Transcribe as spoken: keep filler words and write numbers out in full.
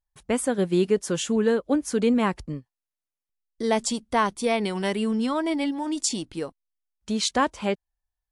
bessere Wege zur Schule und zu den Märkten. La città tiene una riunione nel municipio. Die Stadt hält